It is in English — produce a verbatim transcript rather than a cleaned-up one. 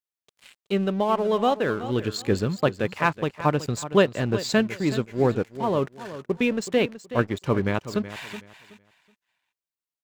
In the model of other religious schisms, like the Catholic-Protestant split and the centuries of war that followed, would be a mistake, argues Toby Matheson.